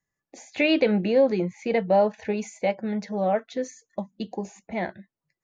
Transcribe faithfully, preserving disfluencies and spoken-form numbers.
The street and buildings sit above three segmental arches of equal span.